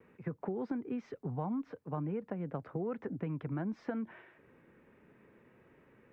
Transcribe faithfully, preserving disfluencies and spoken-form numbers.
gekozen is, want wanneer dat je dat hoort, denken mensen...